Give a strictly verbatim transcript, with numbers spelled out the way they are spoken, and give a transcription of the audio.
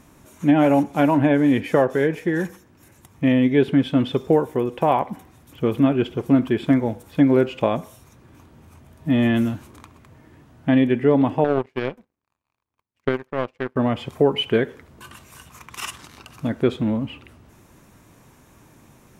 Now I don't I don't have any sharp edge here, and it gives me some support for the top, so it's not just a flimsy single single edge top. And I need to drill my holes yet, straight across here for my support stick, like this one was.